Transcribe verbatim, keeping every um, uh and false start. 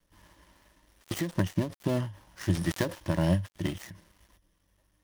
Сейчас начнется шестьдесят вторая встреча.